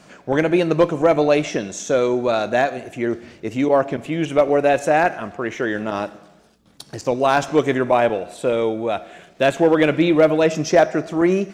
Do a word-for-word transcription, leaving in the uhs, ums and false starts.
We're going to be in the book of Revelation, so uh, that if you if you are confused about where that's at, I'm pretty sure you're not. It's the last book of your Bible, so uh, that's where we're going to be, Revelation chapter three.